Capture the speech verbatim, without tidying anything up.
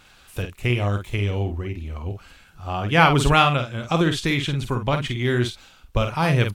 at K R K O Radio. Uh, yeah, I was around uh, other stations for a bunch of years, but I have